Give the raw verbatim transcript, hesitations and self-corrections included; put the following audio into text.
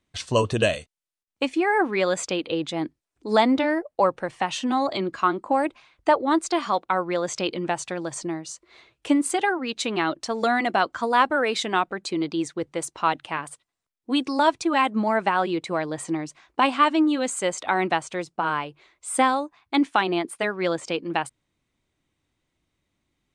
flow today. If you're a real estate agent, lender, or professional in Concord that wants to help our real estate investor listeners, consider reaching out to learn about collaboration opportunities with this podcast. We'd love to add more value to our listeners by having you assist our investors buy, sell, and finance their real estate investments.